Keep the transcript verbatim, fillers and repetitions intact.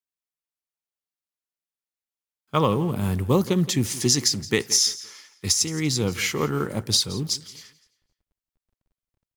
Hello, and welcome to Physics Bits, a series of shorter episodes